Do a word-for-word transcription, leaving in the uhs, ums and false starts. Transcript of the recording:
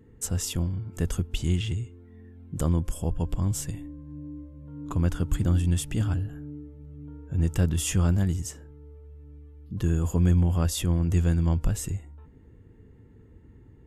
Sensation d'être piégé dans nos propres pensées, comme être pris dans une spirale, un état de suranalyse, de remémoration d'événements passés.